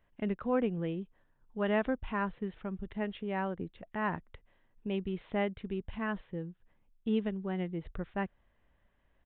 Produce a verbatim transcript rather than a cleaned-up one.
and accordingly, whatever passes from potentiality to act may be said to be passive even when it is perfected.